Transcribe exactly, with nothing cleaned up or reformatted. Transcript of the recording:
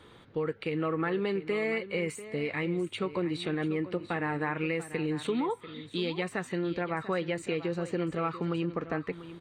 porque normalmente este hay mucho condicionamiento para darles el insumo y ellas hacen un trabajo, ellas y ellos hacen un trabajo muy importante